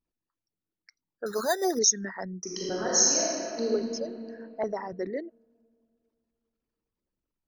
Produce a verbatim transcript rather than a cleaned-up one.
Bɣan ad jemɛen deg Iɣasyan iwakken ad ɛedlen.